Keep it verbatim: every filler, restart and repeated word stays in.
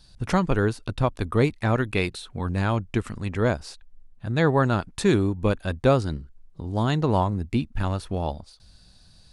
The trumpeters atop the great outer gates were now differently dressed, and there were not two, but a dozen, lined along the deep palace walls.